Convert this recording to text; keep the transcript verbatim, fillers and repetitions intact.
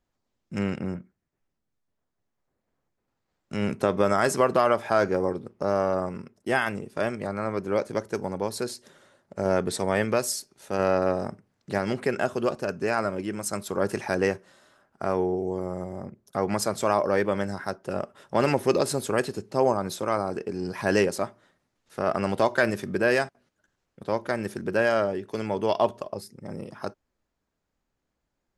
امم امم طب انا عايز برضه اعرف حاجه برضه، آم، يعني فاهم، يعني انا دلوقتي بكتب وانا باصص آه بصبعين بس، ف يعني ممكن اخد وقت قد ايه على ما اجيب مثلا سرعتي الحاليه، او آه، او مثلا سرعه قريبه منها حتى. وانا المفروض اصلا سرعتي تتطور عن السرعه العاد- الحاليه، صح؟ فانا متوقع ان في البدايه متوقع ان في البدايه يكون الموضوع ابطأ اصلا يعني حتى.